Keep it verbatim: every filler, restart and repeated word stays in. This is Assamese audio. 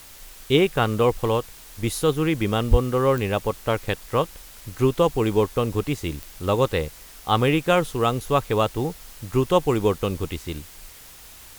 এই কাণ্ডৰ ফলত বিশ্বজুৰি বিমানবন্দৰৰ নিৰাপত্তাৰ ক্ষেত্ৰত দ্ৰুত পৰিৱৰ্তন ঘটিছিল, লগতে আমেৰিকাৰ চোৰাংচোৱা সেৱাতো দ্ৰুত পৰিৱৰ্তন ঘটিছিল।